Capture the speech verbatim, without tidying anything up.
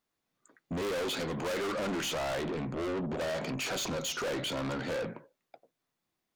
Males have a brighter underside and bold black and chestnut stripes on their head.